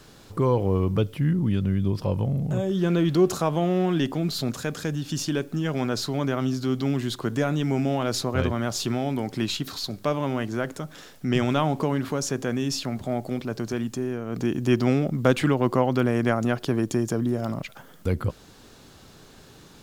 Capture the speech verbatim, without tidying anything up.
Record euh, battu ou il y en a eu d'autres avant? euh, Il y en a eu d'autres avant. Les comptes sont très très difficiles à tenir. On a souvent des remises de dons jusqu'au dernier moment à la soirée ouais. de remerciement. Donc les chiffres ne sont pas vraiment exacts. Mais on a encore une fois cette année, si on prend en compte la totalité euh, des, des dons, battu le record de l'année dernière qui avait été établi à Allinges. D'accord.